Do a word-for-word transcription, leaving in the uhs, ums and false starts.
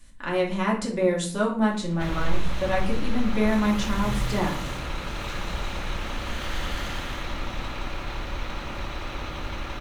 I have had to bear so much in my life that I could even bear my child's death.